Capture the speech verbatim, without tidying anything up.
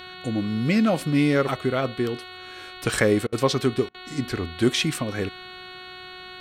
om een min of meer accuraat beeld te geven. Het was natuurlijk de introductie van het hele